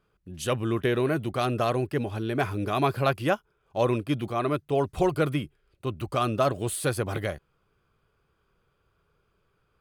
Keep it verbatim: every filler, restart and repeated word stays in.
جب لٹیروں نے دکانداروں کے محلے میں ہنگامہ کھڑا کیا اور ان کی دکانوں میں توڑ پھوڑ کر دی تو دکاندار غصے سے بھر گئے۔